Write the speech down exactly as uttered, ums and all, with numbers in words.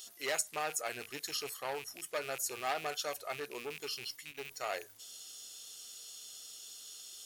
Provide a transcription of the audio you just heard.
erstmals eine britische Frauenfußballnationalmannschaft an den Olympischen Spielen teil.